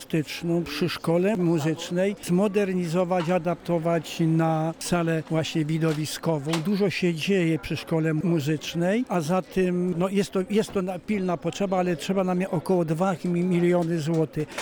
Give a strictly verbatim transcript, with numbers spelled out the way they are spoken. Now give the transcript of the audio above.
styczną przy szkole muzycznej zmodernizować, adaptować na salę właśnie widowiskową. Dużo się dzieje przy szkole muzycznej, a za tym no jest to, jest to pilna potrzeba, ale trzeba nam około dwa miliony złotych.